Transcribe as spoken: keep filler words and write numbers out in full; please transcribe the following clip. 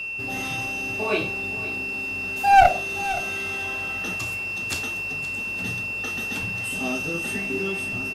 Ой. Father, freedom.